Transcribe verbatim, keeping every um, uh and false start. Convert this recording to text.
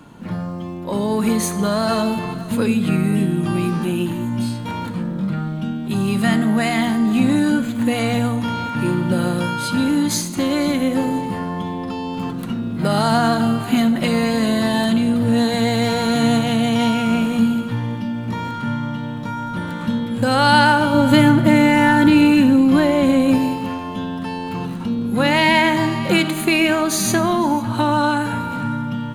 Oh, his love for you remains. Even when you fail, he loves you still. Love him anyway. Love him anyway. When it feels so hard,